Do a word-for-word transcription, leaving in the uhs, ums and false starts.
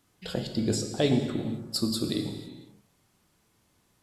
trächtiges Eigentum zuzulegen.